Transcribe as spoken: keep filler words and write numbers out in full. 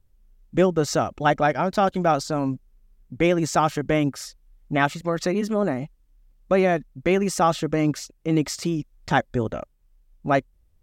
build us up. Like, like I'm talking about some Bailey Sasha Banks. Now she's Mercedes Moné. But yeah, Bailey Sasha Banks N X T type build up. Like,